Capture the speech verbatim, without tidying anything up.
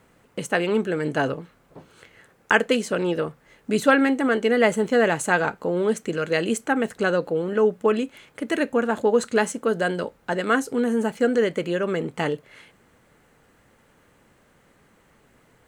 está bien implementado. Arte y sonido. Visualmente mantiene la esencia de la saga, con un estilo realista mezclado con un low poly que te recuerda a juegos clásicos, dando además una sensación de deterioro mental.